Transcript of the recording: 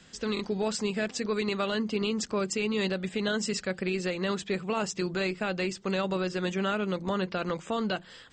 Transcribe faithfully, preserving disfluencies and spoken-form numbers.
Predstavnik u Bosni i Hercegovini Valentin Incko ocenio je da bi financijska kriza i neuspjeh vlasti u B i H da ispune obaveze Međunarodnog monetarnog fonda